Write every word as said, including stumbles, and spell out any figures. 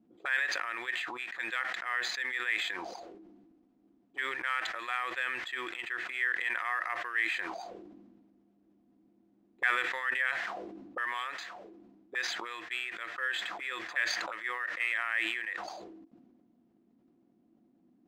planet on which we conduct our simulations. Do not allow them to interfere in our operations. California, Vermont, this will be the first field test of your A I units.